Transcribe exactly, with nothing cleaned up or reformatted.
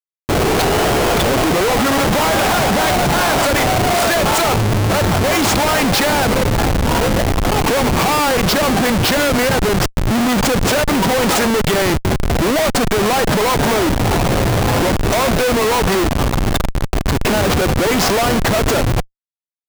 Jeremy Evans, who moved to seven points in the game. What a delightful offload from Andre Maroglu to catch the baseline cutter.